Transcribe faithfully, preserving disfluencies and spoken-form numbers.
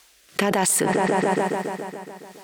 正す。